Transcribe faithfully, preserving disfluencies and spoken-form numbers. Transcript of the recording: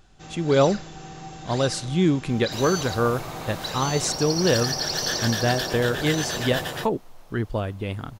She will, unless you can get word to her that I still live and that there is yet hope, replied Gahan.